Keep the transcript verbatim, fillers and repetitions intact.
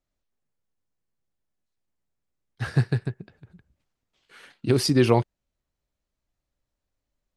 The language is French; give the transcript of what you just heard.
Il y a aussi des gens